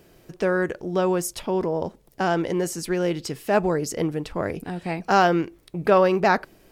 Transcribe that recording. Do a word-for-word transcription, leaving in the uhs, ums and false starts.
The third lowest total, um, and this is related to February's inventory. Okay. Um, going back